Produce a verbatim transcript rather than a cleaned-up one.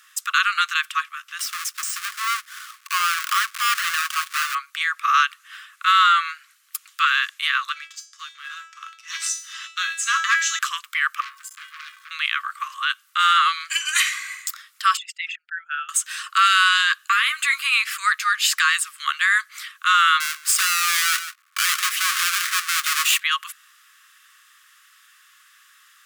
but I don't know that I've talked about this one specifically. Um, I probably have talked about it on Beer Pod. Um, but yeah, let me just plug my other podcast. Uh, it's not actually called Beer Pod. It's the only ever call it. Um, Tosche Station Brew House. Uh, I am drinking a Fort George Skies of Wonder. Um, so spiel before.